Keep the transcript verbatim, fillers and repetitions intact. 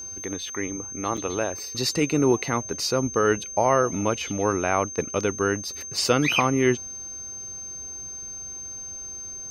Gonna scream nonetheless. Just take into account that some birds are much more loud than other birds. Sun conures